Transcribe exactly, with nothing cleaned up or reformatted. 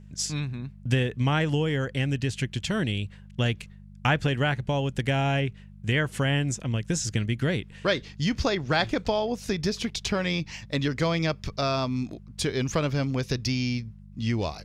mm-hmm. the my lawyer and the district attorney, like I played racquetball with the guy. They're friends. I'm like, this is going to be great. Right. You play racquetball with the district attorney, and you're going up um, to in front of him with a D U I.